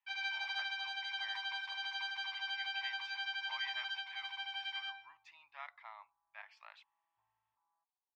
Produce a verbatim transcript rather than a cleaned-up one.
backslash